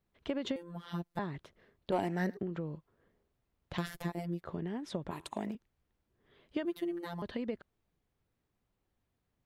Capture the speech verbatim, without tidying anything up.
که به جای محبت دائما اون رو تختره میکنن صحبت کنیم. یا میتونیم نمادهایی به